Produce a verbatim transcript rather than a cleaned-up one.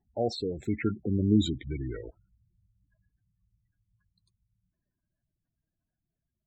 also featured in the music video.